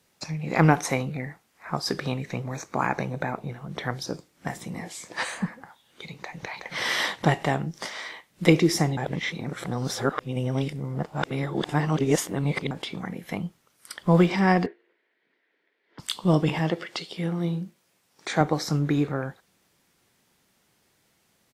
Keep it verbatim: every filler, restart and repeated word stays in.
I'm not saying your house would be anything worth blabbing about, you know, in terms of messiness. Getting tongue-tied. But um, they do send out a machine for no sir, meaning a leave room about there with final yes, and they're not you or anything. Well, we had, well, we had a particularly troublesome beaver